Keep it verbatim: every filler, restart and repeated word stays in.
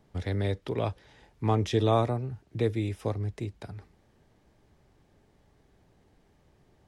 Remetula manĝilaron de vi formetitan.